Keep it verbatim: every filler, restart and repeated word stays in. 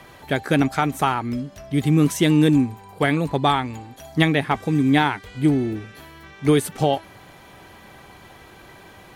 จากเขื่อนน้ำคานสามอยู่ที่เมืองเสียงเงินแขวงหลวงพระบางยังได้รับความยุ่งยากอยู่โดยเฉพาะ